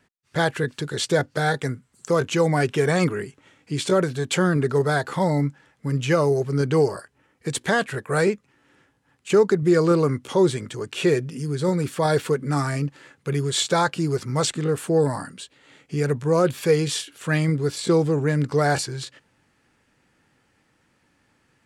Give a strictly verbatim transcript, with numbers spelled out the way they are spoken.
Patrick took a step back and thought Joe might get angry. He started to turn to go back home when Joe opened the door. "It's Patrick, right?" Joe could be a little imposing to a kid. He was only five foot nine, but he was stocky with muscular forearms. He had a broad face framed with silver-rimmed glasses.